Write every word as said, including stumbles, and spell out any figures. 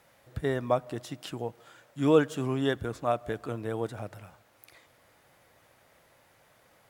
배에 맞게 지키고 유월절 후에 백성 앞에 끌어내고자 하더라.